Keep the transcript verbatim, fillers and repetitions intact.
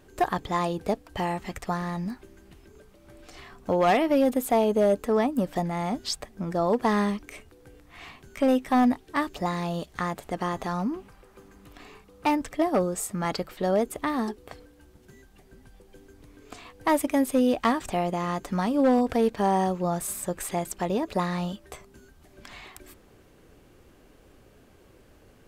to apply the perfect one. Wherever you decided when you finished, go back, click on Apply at the bottom and close Magic Fluids app. As you can see, after that my wallpaper was successfully applied.